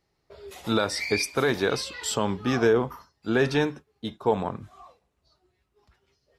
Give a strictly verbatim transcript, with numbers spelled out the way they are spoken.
Las estrellas son Video, Legend y Common.